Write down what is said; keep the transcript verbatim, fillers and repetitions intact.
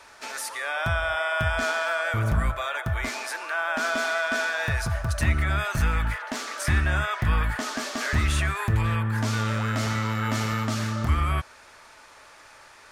The sky with robotic wings and eyes. Let's take a look, it's in a book, Nerdy Show Book Club.